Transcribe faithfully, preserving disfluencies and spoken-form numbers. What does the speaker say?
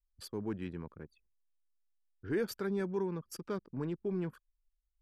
о свободе и демократии. Живя в стране оборванных цитат, мы не помним